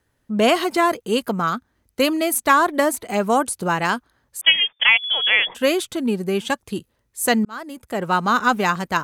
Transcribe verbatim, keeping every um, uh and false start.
બે હજાર એકમાં તેમને સ્ટારડસ્ટ એવોર્ડ્સ દ્વારા શ્રેષ્ઠ નિર્દેશકથી સન્માનિત કરવામાં આવ્યા હતા.